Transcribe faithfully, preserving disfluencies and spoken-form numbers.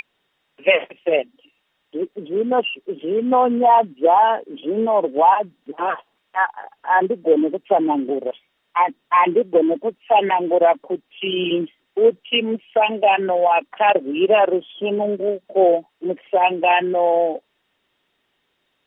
zvino zvinonyadza zvinorwadza handigoni kutsanangura handigoni kutsanangura kuti uti musangano wakarwira rusununguko musangano